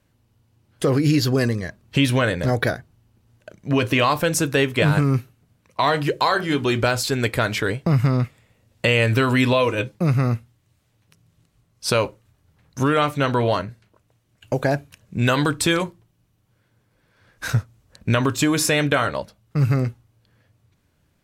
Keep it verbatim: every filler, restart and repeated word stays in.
So he's winning it. He's winning it. Okay. With the offense that they've got, mm-hmm. argu- arguably best in the country, mm-hmm. and they're reloaded. Mm-hmm. So, Rudolph, number one. Okay. Number two. number two is Sam Darnold. Mm-hmm.